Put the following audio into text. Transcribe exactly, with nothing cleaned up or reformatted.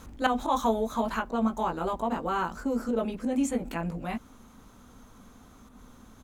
แล้วพอเขาเขาทักเรามาก่อนแล้วเราก็แบบว่าคือคือเรามีเพื่อนที่สนิทกันถูกไหม